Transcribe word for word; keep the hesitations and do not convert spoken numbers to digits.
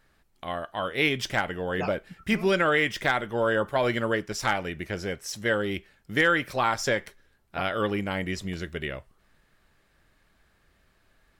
our our age category, yeah. but people in our age category are probably going to rate this highly because it's very, very classic uh, early nineties music video.